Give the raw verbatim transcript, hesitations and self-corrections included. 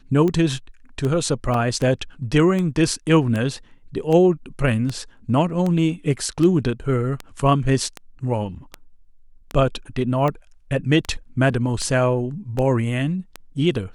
noticed to her surprise that during this illness, the old prince not only excluded her from his room, but did not admit Mademoiselle Bourienne either.